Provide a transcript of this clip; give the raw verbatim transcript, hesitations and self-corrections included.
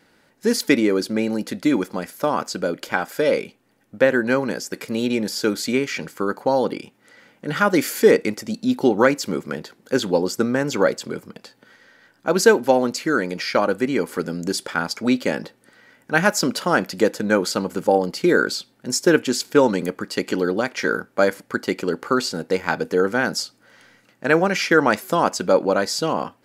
This video is mainly to do with my thoughts about C A F E, better known as the Canadian Association for Equality, and how they fit into the equal rights movement as well as the men's rights movement. I was out volunteering and shot a video for them this past weekend, and I had some time to get to know some of the volunteers instead of just filming a particular lecture by a particular person that they have at their events. And I want to share my thoughts about what I saw,